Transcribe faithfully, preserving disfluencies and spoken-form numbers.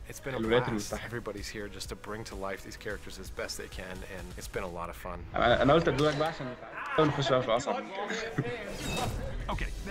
It's been a blast. Everybody's here just to bring to life these characters as best they can, and it's been a lot of fun. انا قلت ادوك بقى عشان نخش بقى في اصعب. Okay.